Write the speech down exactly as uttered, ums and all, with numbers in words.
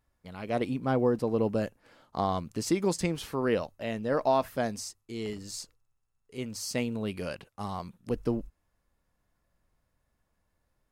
and I got to eat my words a little bit. Um, this Eagles team's for real, and their offense is insanely good. Um, with the